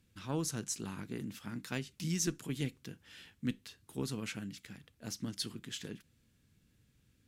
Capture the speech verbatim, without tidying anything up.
Haushaltslage in Frankreich diese Projekte mit großer Wahrscheinlichkeit erstmal zurückgestellt.